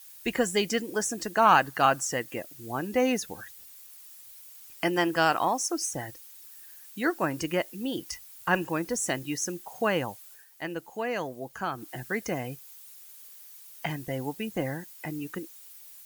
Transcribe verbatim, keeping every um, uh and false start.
because they didn't listen to God. God said, get one day's worth. And then God also said, you're going to get meat. I'm going to send you some quail, and the quail will come every day, and they will be there, and you can